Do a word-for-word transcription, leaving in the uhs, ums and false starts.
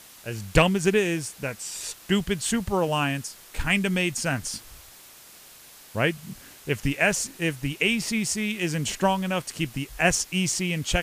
As dumb as it is, that stupid super alliance kind of made sense. Right? If the S if the A C C isn't strong enough to keep the S E C in check